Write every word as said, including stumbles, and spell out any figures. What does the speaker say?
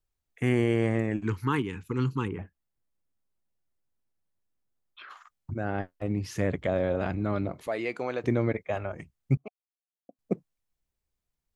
Eh, los mayas, fueron los mayas. Nah, ni cerca, de verdad. No, no, fallé como el latinoamericano ahí.